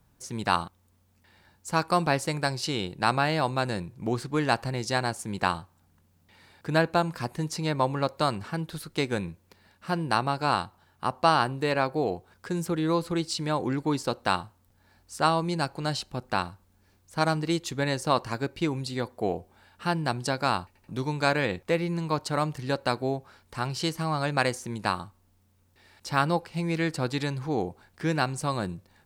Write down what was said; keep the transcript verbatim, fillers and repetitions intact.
했습니다. 사건 발생 당시 남아의 엄마는 모습을 나타내지 않았습니다. 그날 밤 같은 층에 머물렀던 한 투숙객은 한 남아가 아빠 안 돼라고 큰 소리로 소리치며 울고 있었다. 싸움이 났구나 싶었다. 사람들이 주변에서 다급히 움직였고 한 남자가 누군가를 때리는 것처럼 들렸다고 당시 상황을 말했습니다. 잔혹 행위를 저지른 후 그 남성은